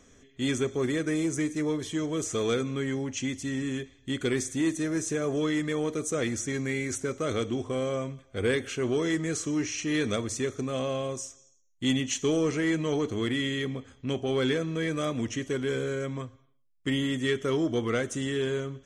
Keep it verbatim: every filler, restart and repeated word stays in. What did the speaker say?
И заповедаете во всю вселенную учите, и креститевся во имя от Отца и Сына и Святаго Духа, рекше во имя сущее на всех нас. И ничто же иного творим, но повеленное нам учителем. Придет, уба, братья,